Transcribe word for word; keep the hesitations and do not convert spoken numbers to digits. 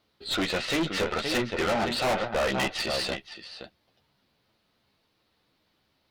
suisa seitse protsenti vähem saasteaineid sisse.